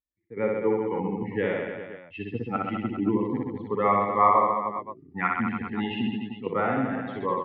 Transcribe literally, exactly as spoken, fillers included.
které vedou k tomu, že, že se snaží tu půdu vlastně hospodářovávat nějakým šetrnějším způsobem, třeba